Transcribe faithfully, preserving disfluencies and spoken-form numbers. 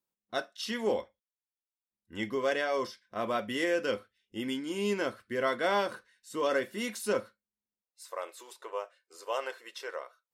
От чего? Не говоря уж об обедах, именинах, пирогах, суарефиксах, с французского «званых вечерах»,